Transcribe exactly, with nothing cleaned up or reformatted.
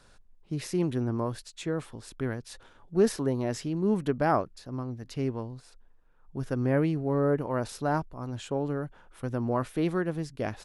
He seemed in the most cheerful spirits, whistling as he moved about among the tables, with a merry word or a slap on the shoulder for the more favored of his guests.